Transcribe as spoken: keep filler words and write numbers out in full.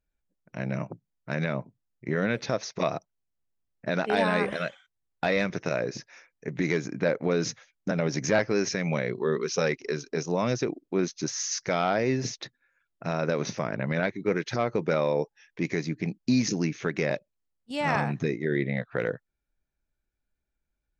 I know. I know. You're in a tough spot. And I, and I, Yeah. and I, I empathize because that was, and I was exactly the same way where it was like, as, as long as it was disguised, uh, that was fine. I mean, I could go to Taco Bell because you can easily forget, um, Yeah. that you're eating a critter.